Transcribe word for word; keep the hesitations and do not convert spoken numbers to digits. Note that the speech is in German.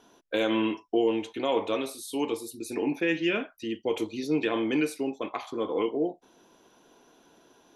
Ähm, und genau, dann ist es so, das ist ein bisschen unfair hier. Die Portugiesen, die haben einen Mindestlohn von achthundert Euro.